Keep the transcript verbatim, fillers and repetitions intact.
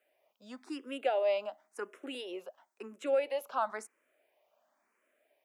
You keep me going, so please enjoy this conversation.